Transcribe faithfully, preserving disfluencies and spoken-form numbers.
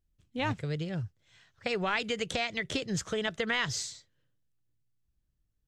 Yeah. Heck of a deal. Okay, why did the cat and her kittens clean up their mess?